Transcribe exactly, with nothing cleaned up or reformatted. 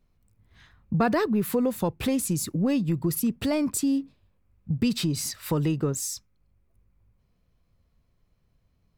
Badagry follow for places where you go see plenty beaches for Lagos.